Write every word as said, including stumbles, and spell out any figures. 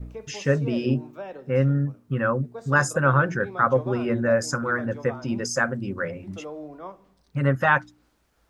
should be in, you know, less than one hundred, probably in the somewhere in the fifty to seventy range. And in fact,